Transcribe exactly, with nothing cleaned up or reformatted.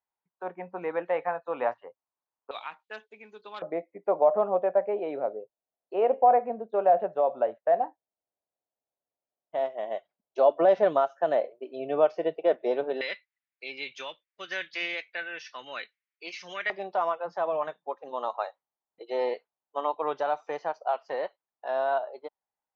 তোর কিন্তু লেভেলটা এখানে চলে আসে। তো আস্তে আস্তে কিন্তু তোমার ব্যক্তিত্ব গঠন হতে থাকে এইভাবে। এরপরে কিন্তু চলে আসে জব লাইফ, তাই না? হ্যাঁ হ্যাঁ হ্যাঁ জব লাইফের মাঝখানে ইউনিভার্সিটি থেকে বের হইলে এই যে জব খোঁজার যে একটা সময়, এই সময়টা কিন্তু আমার কাছে আবার অনেক কঠিন মনে হয়। এই যে মনে করো যারা ফ্রেশার্স আছে, আহ এই যে